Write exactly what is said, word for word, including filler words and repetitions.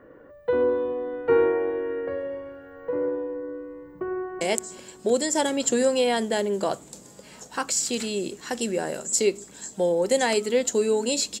모든 사람이 조용해야 한다는 것 확실히 하기 위하여, 즉 모든 아이들을 조용히 시키기